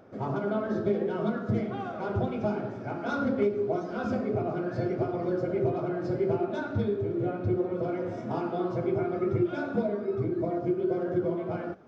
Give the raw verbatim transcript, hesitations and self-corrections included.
one hundred dollars bid, now one hundred ten, now twenty-five, now, now fifty, one, now seventy-five, one hundred seventy-five, one hundred seventy-five, one hundred seventy-five, now two, two, now two, one hundred, on one seventy-five, number two, now quarter, two, quarter, two, quarter, two, twenty-five.